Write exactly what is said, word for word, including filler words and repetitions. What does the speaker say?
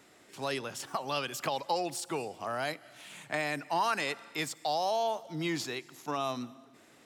playlist. I love it. It's called Old School, all right? And on it is all music from